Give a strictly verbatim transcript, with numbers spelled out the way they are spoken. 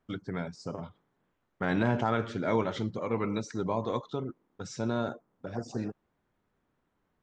الاجتماعي الصراحة، مع إنها اتعملت في الأول عشان تقرب الناس لبعض أكتر. بس أنا بحس إن